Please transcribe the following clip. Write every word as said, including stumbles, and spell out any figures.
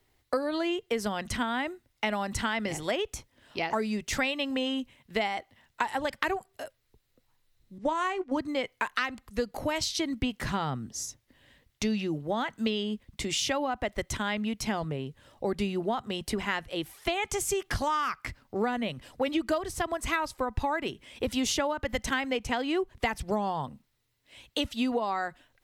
early is on time and on time yes. is late? Yes. Are you training me that I like, I don't, uh, why wouldn't it, I, I'm, the question becomes, do you want me to show up at the time you tell me, or do you want me to have a fantasy clock running? When you go to someone's house for a party, if you show up at the time they tell you, that's wrong. If you are